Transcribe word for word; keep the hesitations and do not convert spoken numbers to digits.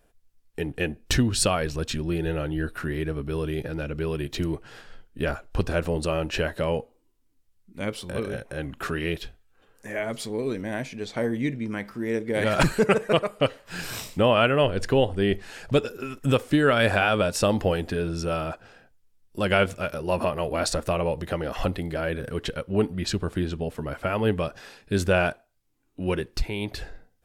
and, and two sides let you lean in on your creative ability and that ability to, yeah, put the headphones on, check out. Absolutely. And, and create. Yeah, absolutely, man. I should just hire you to be my creative guy. Yeah. No, I don't know. It's cool. The, but the, the fear I have at some point is, uh, like I've, I love hunting out west. I've thought about becoming a hunting guide, which wouldn't be super feasible for my family, but is that, would it taint